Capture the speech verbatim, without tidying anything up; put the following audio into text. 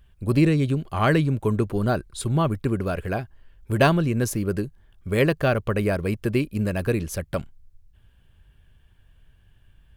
குதிரையையும் ஆளையும் கொண்டு போனால் சும்மா விட்டு விடுவார்களா? விடாமல் என்ன செய்வது? வேளக்காரப் படையார் வைத்ததே இந்த நகரில் சட்டம்.